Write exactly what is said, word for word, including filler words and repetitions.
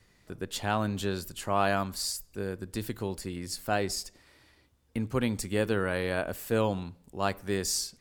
the, the challenges, the triumphs, the, the difficulties faced in putting together a, a film like this